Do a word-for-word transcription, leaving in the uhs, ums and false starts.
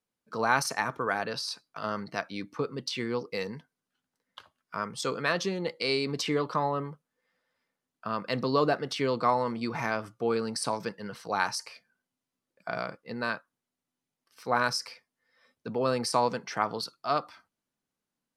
glass apparatus um, that you put material in. Um, so imagine a material column, um, and below that material column you have boiling solvent in a flask. Uh, in that flask, the boiling solvent travels up